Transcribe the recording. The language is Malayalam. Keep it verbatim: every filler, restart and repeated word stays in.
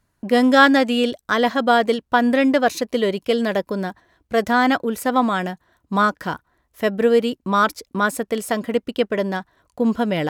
ഗംഗാനദിയിൽ അലഹബാദിൽ പന്ത്രണ്ട് വർഷത്തിലൊരിക്കൽ നടക്കുന്ന പ്രധാന ഉത്സവമാണ് മാഘ (ഫെബ്രുവരി മാർച്ച്) മാസത്തിൽ സംഘടിപ്പിക്കപ്പെടുന്ന കുംഭമേള.